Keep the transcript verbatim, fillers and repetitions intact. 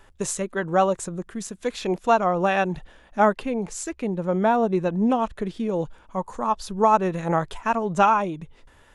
The sacred relics of the crucifixion fled our land. Our king sickened of a malady that naught could heal. Our crops rotted and our cattle died.